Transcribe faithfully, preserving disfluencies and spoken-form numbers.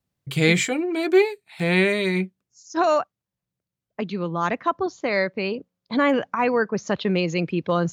Vacation, maybe? Hey. So, I do a lotta couples therapy, and I I work with such amazing people, and